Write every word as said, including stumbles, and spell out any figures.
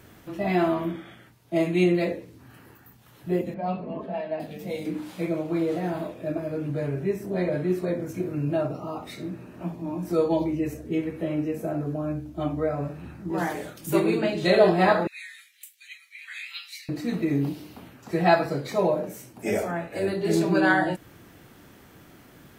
town, and then that that developer gonna find out that hey, they're gonna weigh it out. Am I gonna do better this way or this way? But let's give them another option. Uh-huh. So it won't be just everything just under one umbrella. Right. So they, we make sure they don't have to do to have us a choice. Yeah. That's right. In addition, mm-hmm. with our